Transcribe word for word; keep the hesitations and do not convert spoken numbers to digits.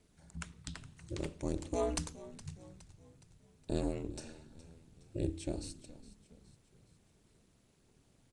zero point one, and adjust.